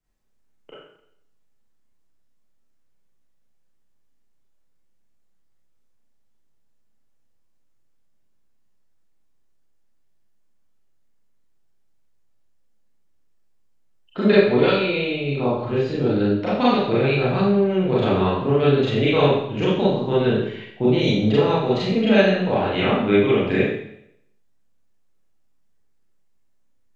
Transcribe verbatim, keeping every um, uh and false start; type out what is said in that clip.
근데 고양이가 그랬으면은 딱 봐도 고양이가 한 거잖아. 그러면은 제니가 무조건 그거는 본인이 인정하고 책임져야 되는 거 아니야? 왜 그런데?